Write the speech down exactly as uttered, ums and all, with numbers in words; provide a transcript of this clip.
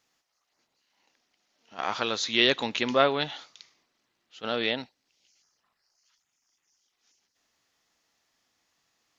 Ájala, si ella con quién va, güey. Suena bien.